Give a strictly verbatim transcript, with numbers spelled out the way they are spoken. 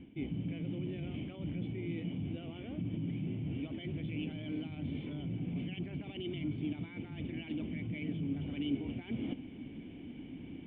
Que Catalunya cal que estigui de vaga? Jo penso que sí. Les, els grans esdeveniments i la vaga general jo crec que és un esdeveniment important.